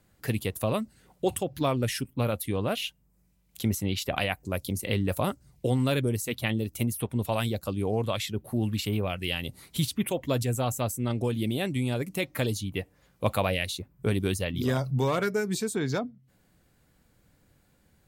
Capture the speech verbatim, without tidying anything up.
kriket falan. O toplarla şutlar atıyorlar. Kimisini işte ayakla, kimisi elle falan. Onları böyle sekenleri, tenis topunu falan yakalıyor. Orada aşırı cool bir şey vardı yani. Hiçbir topla ceza sahasından gol yemeyen dünyadaki tek kaleciydi Wakabayashi. Öyle bir özelliği ya, vardı. Bu arada bir şey söyleyeceğim.